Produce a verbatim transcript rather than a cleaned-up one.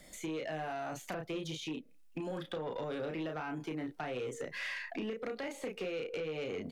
uh, strategici molto rilevanti nel paese. Le proteste che eh,